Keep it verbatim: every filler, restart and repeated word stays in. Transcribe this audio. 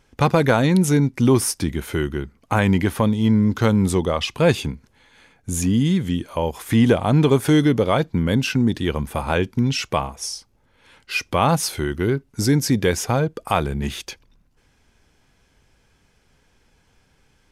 Papageien sind lustige Vögel. Einige von ihnen können sogar sprechen. Sie, wie auch viele andere Vögel, bereiten Menschen mit ihrem Verhalten Spaß. Spaßvögel sind sie deshalb alle nicht.